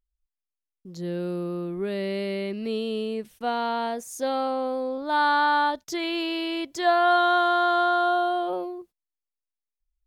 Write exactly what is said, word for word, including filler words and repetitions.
Do, re, mi, fa, sol, la, ti, do.